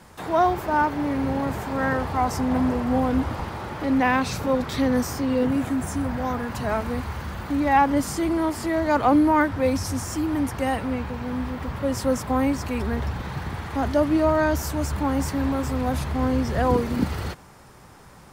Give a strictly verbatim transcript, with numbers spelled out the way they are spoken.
twelfth Avenue North, Ferrera Crossing number one in Nashville, Tennessee, and you can see a water tower. Yeah, the signals here got unmarked bases, Siemens Gatmaker, to place West Corners Gateman. Got W R S, West Corners, Hammers, and West Corners L E D.